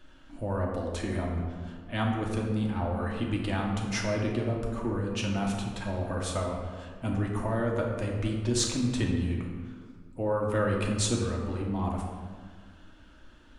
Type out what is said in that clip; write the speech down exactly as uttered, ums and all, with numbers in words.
horrible to him, and within the hour he began to try to give up courage enough to tell her so, and require that they be discontinued, or very considerably modified.